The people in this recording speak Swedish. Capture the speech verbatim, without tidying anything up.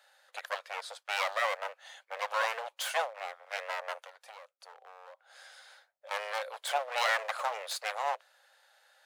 vilken kvalitet som spelare, men, men det var en otrolig vinnarmentalitet och en otrolig ambitionsnivå.